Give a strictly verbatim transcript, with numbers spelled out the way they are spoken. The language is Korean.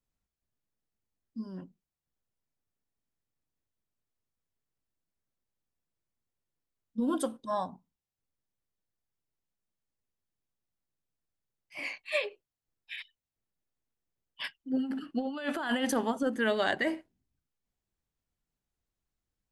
음, 너무 좁다. 몸, 몸을 반을 접어서 들어가야 돼?